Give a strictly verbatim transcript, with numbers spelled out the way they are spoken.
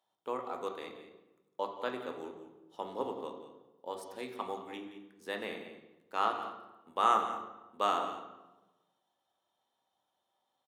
ৰ আগতে অট্টালিকাবোৰ সম্ভৱতঃ অস্থায়ী সামগ্ৰী যেনে কাঠ, বাঁহ বা